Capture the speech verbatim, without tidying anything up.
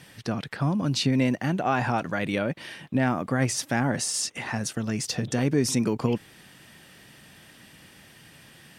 dot com, on TuneIn and iHeartRadio. Now, Grace Farris has released her debut single called